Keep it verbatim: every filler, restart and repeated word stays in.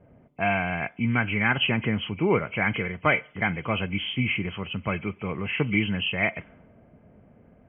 eh, immaginarci anche in futuro, cioè anche perché poi grande cosa difficile forse un po' di tutto lo show business è